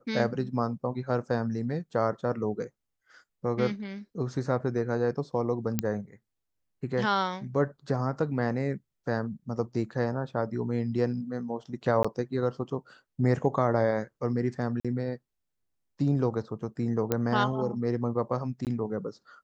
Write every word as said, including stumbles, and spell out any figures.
हम्म average मानता हूँ कि हर फैमिली में चार चार लोग हैं, तो अगर हम्म हम्म। उस हिसाब से देखा जाए तो सौ लोग बन जाएंगे। ठीक है। हाँ। बट जहाँ तक मैंने फैम मतलब देखा है ना, शादियों में इंडियन में मोस्टली क्या होता है कि अगर सोचो मेरे को कार्ड आया है और मेरी फैमिली में तीन लोग हैं, सोचो तीन लोग हैं, मैं हूँ और हाँ। मेरे मम्मी पापा, हम तीन लोग हैं बस।